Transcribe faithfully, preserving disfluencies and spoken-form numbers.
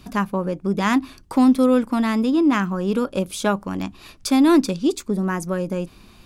متفاوت بودن کنترل کننده نهایی رو افشا کنه، چنانچه هیچ کدوم از واحدهای